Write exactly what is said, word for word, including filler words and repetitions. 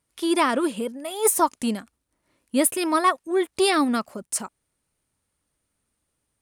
किराहरू हेर्नै सक्तिनँ। यसले मलाई उल्टी आउन खोज्छ।